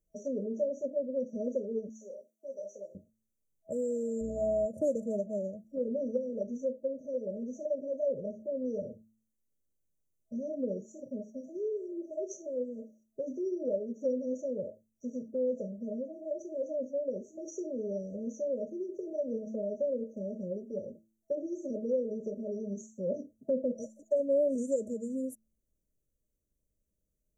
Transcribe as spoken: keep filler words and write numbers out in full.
是你们这一次会不会调整位置？会的是吧？呃，会的会的会的。我们一样的，就是分开我们就是让他在我的后面。然后每次我发现，嗯，好巧呀！一定有一天他向我就是多讲话，然后他好巧好巧，说每次都是你啊，然后说我现在见到你的时候对我调好一点。我一直没有理解他的意思，我没有理解他的意思。